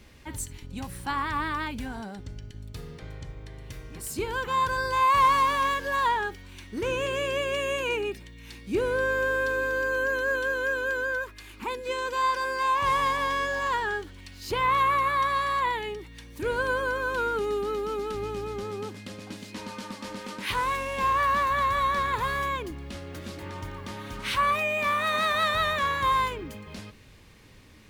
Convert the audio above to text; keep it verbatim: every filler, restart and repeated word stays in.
It's your fire. Yes, you gotta let love lead you, and you gotta let love shine through. Shine, shine.